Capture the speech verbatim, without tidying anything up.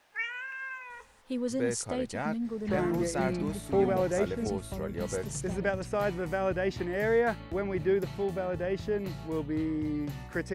He was in a state of mingled emotions. Full validation for Australia. This is about the size of the validation area. When we do the full validation, we'll be critiquing